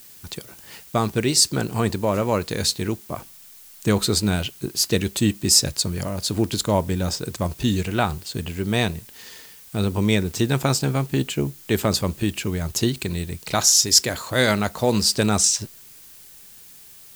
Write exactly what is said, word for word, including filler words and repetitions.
att göra. Vampyrismen har inte bara varit i Östeuropa. Det är också sån här stereotypiskt sätt som vi har. Att så fort det ska avbildas ett vampyrland så är det Rumänien. Alltså på medeltiden fanns det en vampyrtro. Det fanns vampyrtro i antiken, i de klassiska sköna konsternas